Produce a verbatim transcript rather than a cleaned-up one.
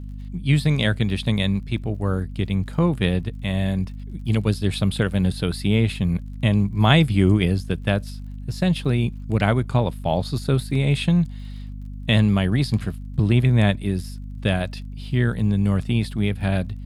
using air conditioning and people were getting COVID, and, you know, was there some sort of an association? And my view is that that's essentially what I would call a false association. And my reason for believing that is that here in the Northeast, we have had